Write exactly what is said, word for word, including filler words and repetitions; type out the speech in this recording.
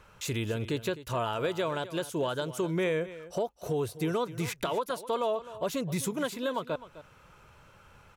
श्रीलंकेच्या थळाव्या जेवणांतल्या सुवादांचो मेळ हो खोसदिणो दिश्टावच आसतलो अशें दिसूंक नाशिल्लें म्हाका.